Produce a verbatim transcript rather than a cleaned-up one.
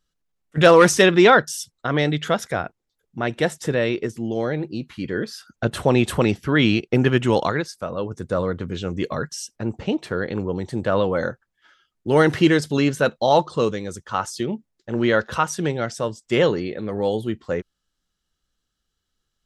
For Delaware State of the Arts, I'm Andy Truscott. My guest today is Lauren E. Peters, a twenty twenty-three Individual Artist Fellow with the Delaware Division of the Arts and painter in Wilmington, Delaware. Lauren Peters believes that all clothing is a costume, and we are costuming ourselves daily in the roles we play.